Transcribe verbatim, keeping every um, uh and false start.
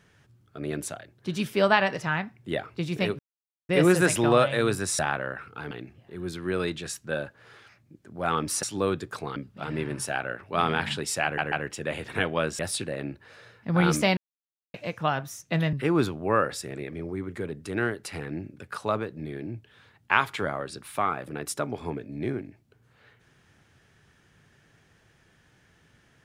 on the inside. Did you feel that at the time? Yeah. Did you think it, this it was this low, it was this sadder. I mean, yeah. it was really just the, wow, I'm slow decline. Yeah. I'm even sadder. Well, I'm actually sadder, sadder today than I was yesterday. And, and were um, you staying at clubs? And then it was worse, Annie. I mean, we would go to dinner at ten, the club at noon, after hours at five, and I'd stumble home at noon.